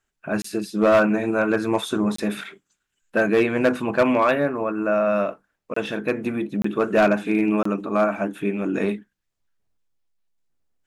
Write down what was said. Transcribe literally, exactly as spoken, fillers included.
حاسس بقى ان احنا لازم افصل واسافر. انت جاي منك في مكان معين ولا ولا الشركات دي بت- بتودي على فين ولا مطلعة على حال فين ولا ايه؟